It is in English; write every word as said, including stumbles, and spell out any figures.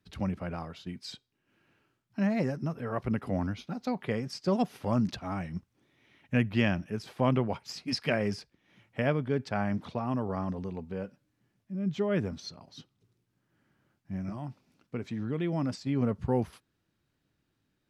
the twenty-five dollar seats. And hey, that, they're up in the corners. That's okay. It's still a fun time. And again, it's fun to watch these guys have a good time, clown around a little bit, and enjoy themselves. You know? But if you really want to see what a pro